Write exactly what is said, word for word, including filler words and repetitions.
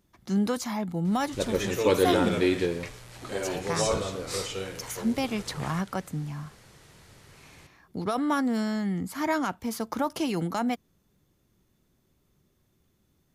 눈도 잘 못 마주쳐주고 제가 선배를 좋아하거든요. 우리 엄마는 사랑 앞에서 그렇게 용감해